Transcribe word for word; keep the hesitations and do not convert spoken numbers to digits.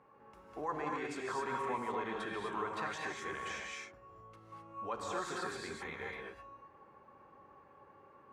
Or maybe it's a coating formulated to deliver a textured finish. What surface is being painted?